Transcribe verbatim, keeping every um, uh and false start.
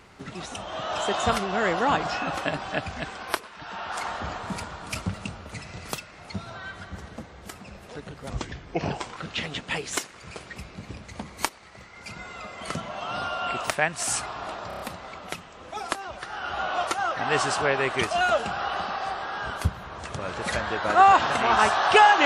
You've said something very right. It's a good run. Oh, good change of pace. Good defence. And this is where they're good. Well defended by the Japanese. Oh my God!